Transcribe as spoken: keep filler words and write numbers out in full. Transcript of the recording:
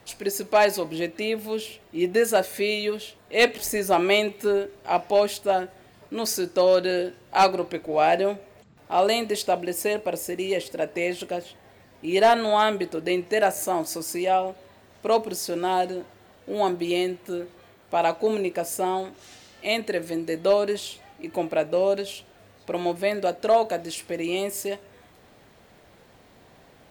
Os principais objetivos e desafios é precisamente a aposta no setor agropecuário, além de estabelecer parcerias estratégicas, irá no âmbito da interação social proporcionar um ambiente para a comunicação entre vendedores e compradores, promovendo a troca de experiência